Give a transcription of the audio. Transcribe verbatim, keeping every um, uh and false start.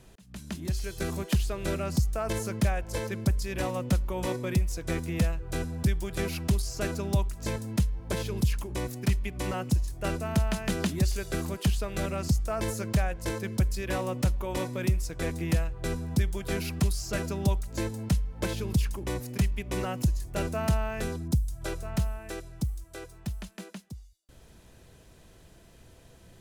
Если ты хочешь со мной расстаться, Катя, ты потеряла такого принца, как я. Ты будешь кусать локти по щелчку в три пятнадцать, та-тай. Если ты хочешь со мной расстаться, Катя, ты потеряла такого принца, как я. Ты будешь кусать локти по щелчку в три пятнадцать, та-тай.